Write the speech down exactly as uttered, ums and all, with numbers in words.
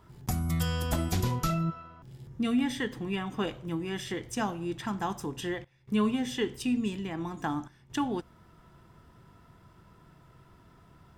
纽约市同源会、纽约市教育倡导组织、纽约市居民联盟等周五